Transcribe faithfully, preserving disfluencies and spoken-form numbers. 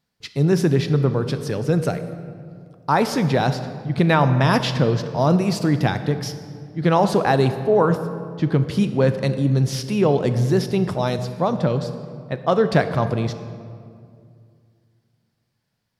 in this edition of the Merchant Sales Insight. I suggest you can now match toast on these three tactics. You can also add a fourth to compete with and even steal existing clients from Toast and other tech companies